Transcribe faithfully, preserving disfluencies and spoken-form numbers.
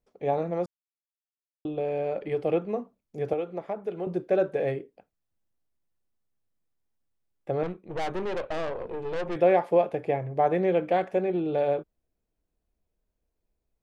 يعني احنا مثلا ال- يطاردنا يطاردنا حد لمدة ثلاث دقايق. تمام. وبعدين ير... اه اللي هو بيضيع في وقتك يعني، وبعدين يرجعك تاني ل...